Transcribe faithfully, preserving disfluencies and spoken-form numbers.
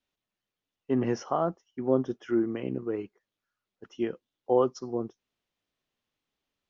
In his heart he wanted to remain awake, but he also wanted